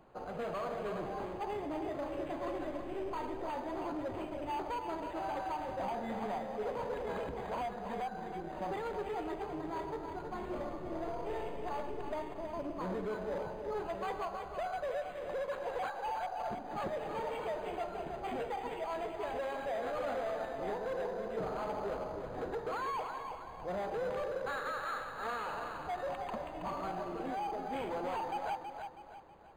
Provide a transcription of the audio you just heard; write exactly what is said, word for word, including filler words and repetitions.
What happened?